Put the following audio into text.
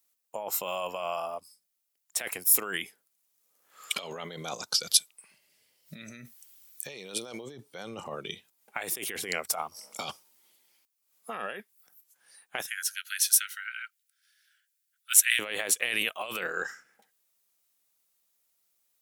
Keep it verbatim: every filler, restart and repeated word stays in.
off of uh, Tekken three. Oh, Rami Malek, that's it. Mm-hmm. Hey, isn't that movie Ben Hardy? I think you're thinking of Tom. Oh. All right. I think that's a good place to start for it. Unless anybody has any other